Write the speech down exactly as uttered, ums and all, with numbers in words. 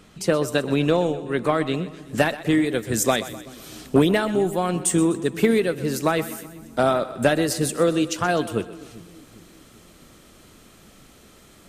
details that we know regarding that period of his life. We now move on to the period of his life, uh, that is his early childhood.